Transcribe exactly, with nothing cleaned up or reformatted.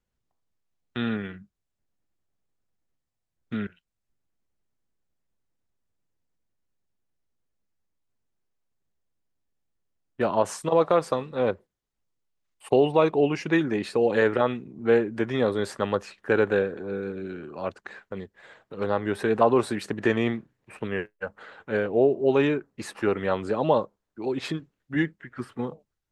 Hmm. Hmm. Ya aslına bakarsan evet. Souls-like oluşu değil de işte o evren ve dedin ya az önce sinematiklere de e, artık hani önem gösteriyor. Daha doğrusu işte bir deneyim sunuyor ya. E, o olayı istiyorum yalnız ya ama o işin büyük bir kısmı